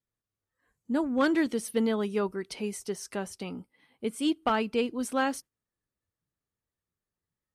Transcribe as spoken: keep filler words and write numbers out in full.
No wonder this vanilla yogurt tastes disgusting. Its eat-by date was last